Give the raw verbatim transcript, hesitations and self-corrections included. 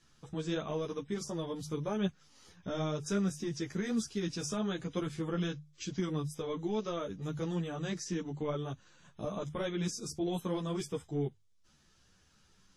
в музее Алларда Пирсона в Амстердаме. Ценности эти крымские, те самые, которые в феврале две тысячи четырнадцатого года, накануне аннексии буквально, отправились с полуострова на выставку